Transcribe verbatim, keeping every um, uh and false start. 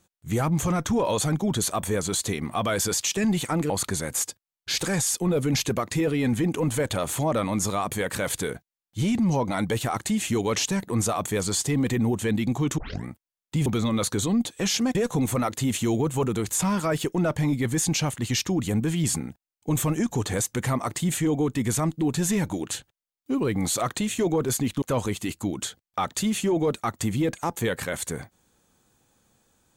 Wir haben von Natur aus ein gutes Abwehrsystem, aber es ist ständig Angriff ausgesetzt. Stress, unerwünschte Bakterien, Wind und Wetter fordern unsere Abwehrkräfte. Jeden Morgen ein Becher Aktivjoghurt stärkt unser Abwehrsystem mit den notwendigen Kulturen. Die sind besonders gesund, es schmeckt. Die Wirkung von Aktivjoghurt wurde durch zahlreiche unabhängige wissenschaftliche Studien bewiesen. Und von Ökotest bekam Aktivjoghurt die Gesamtnote sehr gut. Übrigens, Aktivjoghurt ist nicht nur doch richtig gut. Aktivjoghurt aktiviert Abwehrkräfte.